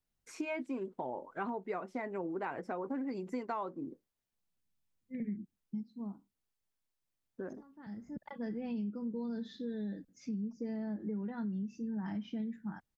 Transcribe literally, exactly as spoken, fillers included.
切镜头，然后表现这种武打的效果，它就是一镜到底。嗯，没错。对，相反，现在的电影更多的是请一些流量明星来宣传，